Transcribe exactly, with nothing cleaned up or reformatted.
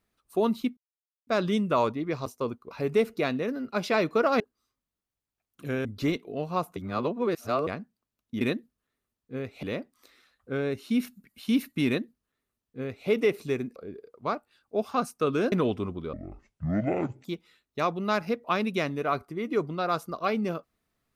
Von Hippel-Lindau diye bir hastalık var. Hedef genlerinin aşağı yukarı aynı. Ee, ge- o hasta signalobu ve sağlayan irin e, hele e, H I V birin e, hedeflerin e, var. O hastalığın ne olduğunu buluyor. Diyorlar ki ya bunlar hep aynı genleri aktive ediyor. Bunlar aslında aynı